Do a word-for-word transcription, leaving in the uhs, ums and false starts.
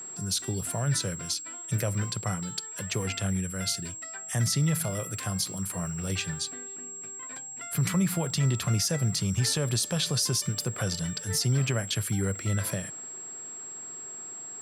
in the School of Foreign Service and Government Department at Georgetown University, and Senior Fellow at the Council on Foreign Relations. From twenty fourteen to twenty seventeen, he served as Special Assistant to the President and Senior Director for European Affairs.